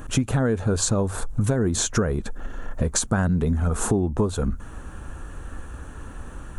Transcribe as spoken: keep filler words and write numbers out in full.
She carried herself very straight, expanding her full bosom.